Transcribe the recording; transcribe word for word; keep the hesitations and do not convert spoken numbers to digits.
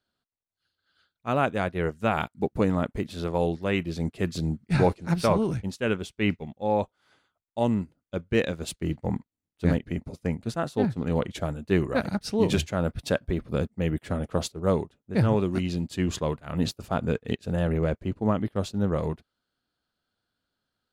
I like the idea of that, but putting like pictures of old ladies and kids and yeah, walking the absolutely. dog instead of a speed bump, or on a bit of a speed bump to yeah. make people think, because that's ultimately yeah. what you're trying to do, right? Yeah, absolutely. You're just trying to protect people that are maybe trying to cross the road. There's yeah. no other reason to slow down. It's the fact that it's an area where people might be crossing the road.